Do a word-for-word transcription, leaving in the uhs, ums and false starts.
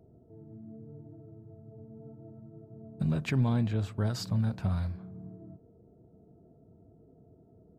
And let your mind just rest on that time.